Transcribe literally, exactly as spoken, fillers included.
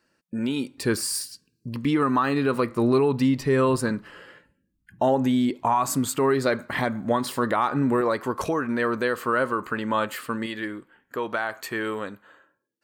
neat to be reminded of like the little details and all the awesome stories I had once forgotten were like recorded and they were there forever pretty much for me to go back to. And